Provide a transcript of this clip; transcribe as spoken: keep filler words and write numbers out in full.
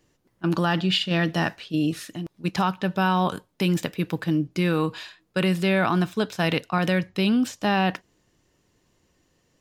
I'm glad you shared that piece. And we talked about things that people can do, but is there, on the flip side, are there things that